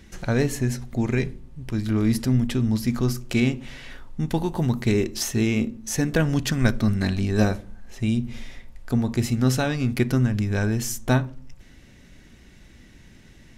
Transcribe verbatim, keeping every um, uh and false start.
A veces ocurre, pues lo he visto en muchos músicos, que un poco como que se centran mucho en la tonalidad, ¿sí? Como que si no saben en qué tonalidad está,